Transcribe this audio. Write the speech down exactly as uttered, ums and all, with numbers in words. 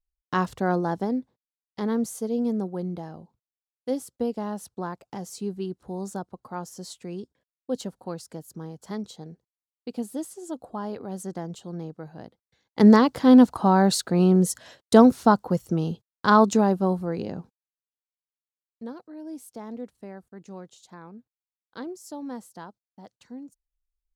After eleven, and I'm sitting in the window. This big-ass black S U V pulls up across the street, which of course gets my attention, because this is a quiet residential neighborhood, and that kind of car screams, "Don't fuck with me, I'll drive over you." Not really standard fare for Georgetown. I'm so messed up that turns